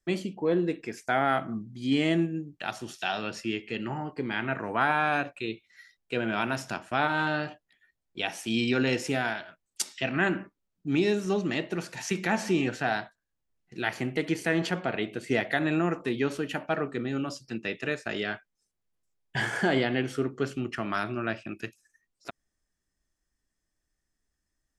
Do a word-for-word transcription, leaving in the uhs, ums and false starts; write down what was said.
México, el de que estaba bien asustado, así de que no, que me van a robar, que, que me van a estafar. Y así yo le decía, Hernán, mides dos metros, casi, casi, o sea, la gente aquí está bien chaparrita. Si acá en el norte yo soy chaparro que mide unos setenta y tres, allá, allá en el sur, pues mucho más, ¿no? La gente.